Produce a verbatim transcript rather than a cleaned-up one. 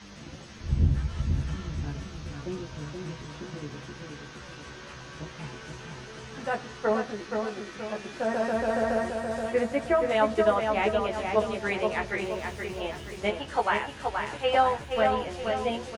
The six-year-old male developed gagging and difficulty breathing after eating after eating. Then he collapsed. Pale, sweaty, and sweating.